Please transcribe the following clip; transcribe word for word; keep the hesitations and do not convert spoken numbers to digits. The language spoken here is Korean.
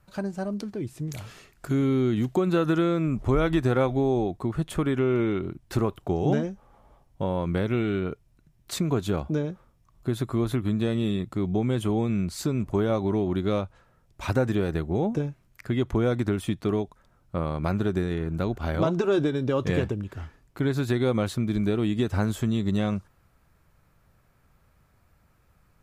하는 사람들도 있습니다. 그 유권자들은 보약이 되라고 그 회초리를 들었고 네. 어, 매를 친 거죠. 네. 그래서 그것을 굉장히 그 몸에 좋은 쓴 보약으로 우리가 받아들여야 되고 네. 그게 보약이 될 수 있도록 어, 만들어야 된다고 봐요. 만들어야 되는데 어떻게 예. 해야 됩니까? 그래서 제가 말씀드린 대로 이게 단순히 그냥